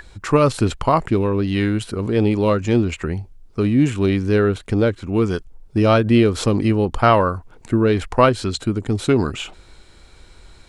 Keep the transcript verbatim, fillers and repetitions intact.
Trust is popularly used of any large industry, though usually there is connected with it the idea of some evil power to raise prices to the consumers.